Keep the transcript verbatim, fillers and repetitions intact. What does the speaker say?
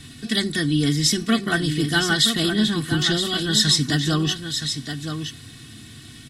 trenta dies i sempre planificant les feines en funció de les necessitats de l'ús.